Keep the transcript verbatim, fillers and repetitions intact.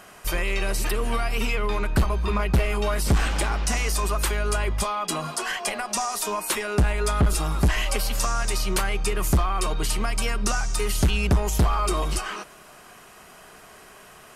Fade us, still right here, wanna come up with my day ones. Got pesos, I feel like Pablo. And I ball, so I feel like Lonzo. If she find it, she might get a follow, but she might get blocked if she don't swallow.